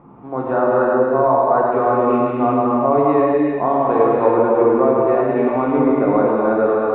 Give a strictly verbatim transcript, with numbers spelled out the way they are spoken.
مجوزها و جانشینانه‌های آن غیرقابل جبران که یعنی شما نمی‌توانید نظر